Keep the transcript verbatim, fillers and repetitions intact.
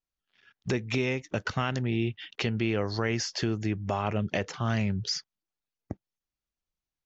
The gig economy can be a race to the bottom at times.